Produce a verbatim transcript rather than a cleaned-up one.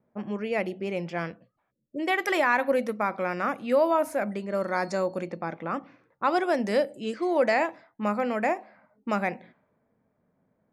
முறியடிப்பீர் என்றான். இந்த இடத்துல யாரை குறித்து பார்க்கலான்னா யோவாஸ் அப்படிங்கிற ஒரு ராஜாவை குறித்து பார்க்கலாம். அவர் வந்து யெகூவோட மகனோட மகன்.